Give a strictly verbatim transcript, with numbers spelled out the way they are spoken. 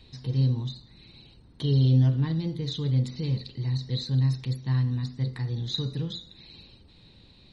queremos, que normalmente suelen ser las personas que están más cerca de nosotros,